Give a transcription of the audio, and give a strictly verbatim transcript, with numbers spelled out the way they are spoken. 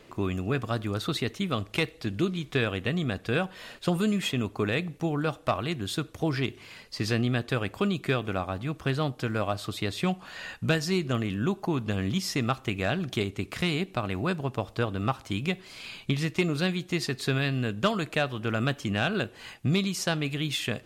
Une web radio associative en quête d'auditeurs et d'animateurs sont venus chez nos collègues pour leur parler de ce projet. Ces animateurs et chroniqueurs de la radio présentent leur association basée dans les locaux d'un lycée martégal qui a été créé par les web reporters de Martigues. Ils étaient nos invités cette semaine dans le cadre de la matinale. Mélissa Maigriche